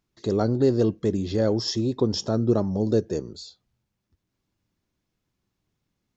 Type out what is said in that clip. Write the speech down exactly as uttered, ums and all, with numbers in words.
que l'angle del perigeu sigui constant durant molt de temps.